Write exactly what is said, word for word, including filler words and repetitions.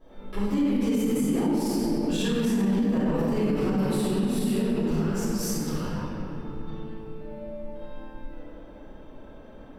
Pour débuter cette séance, je vous invite à porter votre attention sur votre axe central.